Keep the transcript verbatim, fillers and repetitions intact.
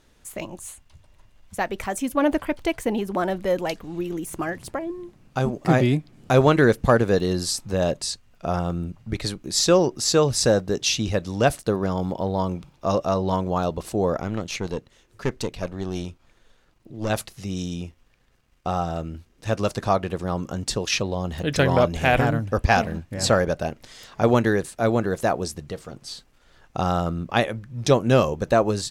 things. Is that because he's one of the cryptics and he's one of the like really smart Spren? I, Could I, be. I wonder if part of it is that um, because Syl Syl said that she had left the realm a long a, a long while before. I'm not sure that Cryptic had really left the um, had left the cognitive realm until Shallan had Are you drawn talking about pattern or pattern. Yeah. Sorry about that. I wonder if I wonder if that was the difference. Um, I don't know, but that was